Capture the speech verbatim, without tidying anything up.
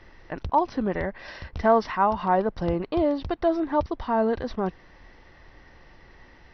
An altimeter tells how high the plane is, but doesn't help the pilot as much.